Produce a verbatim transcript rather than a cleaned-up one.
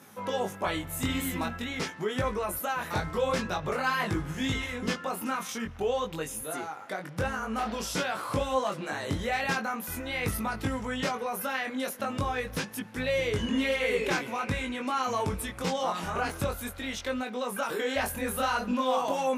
Готов пойти, смотри, в ее глазах огонь добра, любви, не познавший подлости. Да. Когда на душе холодно, я рядом с ней смотрю в ее глаза, и мне становится теплее ней. Как воды немало утекло, ага. Растет сестричка на глазах, и я с ней заодно.